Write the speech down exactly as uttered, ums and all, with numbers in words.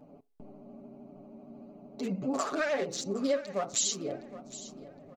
Ты бухаешь? Нет вообще.